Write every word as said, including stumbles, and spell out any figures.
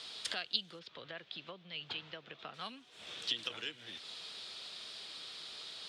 i Gospodarki Wodnej. Dzień dobry panom. Dzień dobry.